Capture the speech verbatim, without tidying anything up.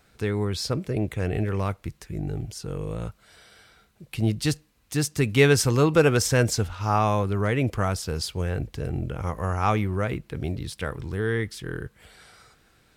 there was something kind of interlocked between them. So uh, can you just, just to give us a little bit of a sense of how the writing process went and or how you write? I mean, do you start with lyrics or...